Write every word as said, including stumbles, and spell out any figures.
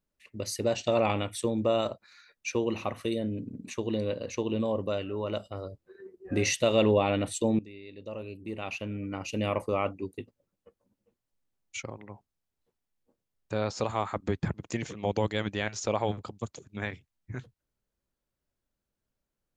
بس بقى اشتغل على نفسهم بقى، شغل حرفيا، شغل شغل نار بقى، اللي هو لا، بيشتغلوا على نفسهم ب- لدرجة كبيرة عشان عشان يعرفوا يعدوا كده. ما شاء الله. ده الصراحة حبيت حببتني في الموضوع جامد يعني الصراحة، وكبرت في دماغي.